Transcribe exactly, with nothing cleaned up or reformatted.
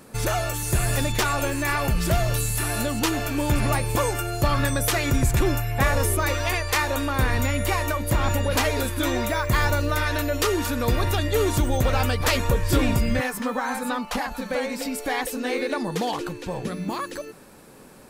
And they calling out, and the roof move like poof on the Mercedes coupe. Out of sight and out of mind, ain't got no time for what haters do. Y'all out of line and illusional, it's unusual what I make paper do. She's mesmerizing, I'm captivated, she's fascinated, I'm remarkable. Remarkable?